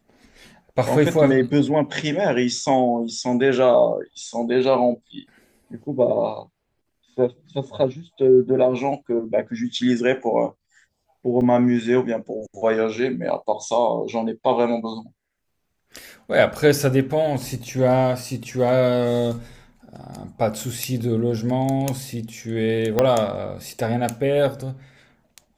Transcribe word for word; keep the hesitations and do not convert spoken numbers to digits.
En Parfois, il faut... fait, mes besoins primaires, ils sont, ils sont déjà, ils sont déjà remplis. Du coup, bah, ça, ça sera juste euh, de l'argent que, bah, que j'utiliserai pour, euh, pour m'amuser ou bien pour voyager. Mais à part ça, euh, j'en ai pas vraiment besoin. Ouais, après, ça dépend si tu as, si tu as euh, pas de souci de logement, si tu es, voilà, euh, si t'as rien à perdre.